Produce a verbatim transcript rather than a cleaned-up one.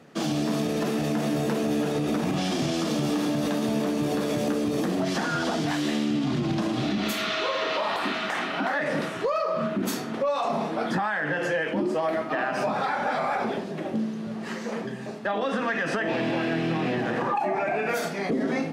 I'm tired, that's it. One song, I'm gassed. That wasn't like a second. See what I did there? Can't hear me?